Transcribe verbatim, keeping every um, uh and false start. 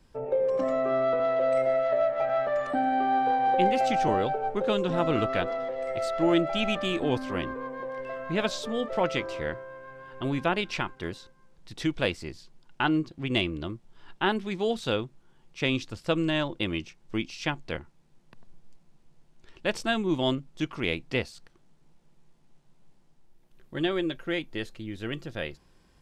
In this tutorial, we're going to have a look at exploring D V D authoring. We have a small project here, and we've added chapters to two places and renamed them, and we've also changed the thumbnail image for each chapter. Let's now move on to Create Disk. We're now in the Create Disk user interface.